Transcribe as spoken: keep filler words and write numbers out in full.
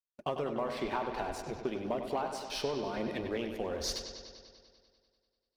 other marshy habitats including mudflats, shoreline, and rainforest.